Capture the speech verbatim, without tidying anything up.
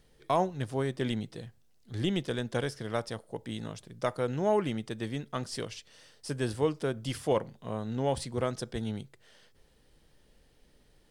au nevoie de limite. Limitele întăresc relația cu copiii noștri. Dacă nu au limite, devin anxioși, se dezvoltă diform, nu au siguranță pe nimic.